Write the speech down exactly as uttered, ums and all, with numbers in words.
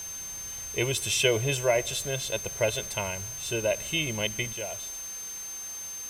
It was to show his righteousness at the present time, so that he might be just